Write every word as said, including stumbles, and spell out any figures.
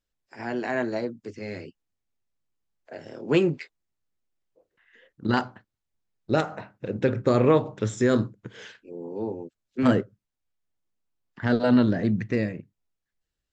هل انا اللعيب بتاعي آه وينج؟ لا. لا انت كنت قربت بس يلا. اوه. مم. طيب، هل انا اللعيب بتاعي